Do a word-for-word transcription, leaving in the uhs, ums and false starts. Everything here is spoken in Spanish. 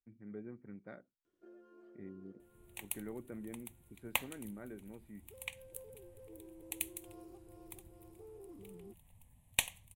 en vez de enfrentar, eh, porque luego también, pues son animales, ¿no? Si